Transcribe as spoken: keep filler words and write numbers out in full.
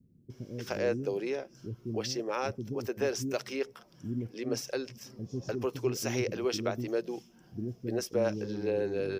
لقاءات دورية واجتماعات وتدارس دقيق لمسألة البروتوكول الصحي الواجب اعتماده بالنسبة